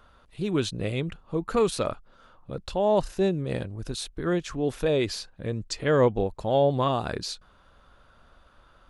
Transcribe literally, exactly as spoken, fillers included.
He was named Hokosa, a tall, thin man with a spiritual face and terrible, calm eyes.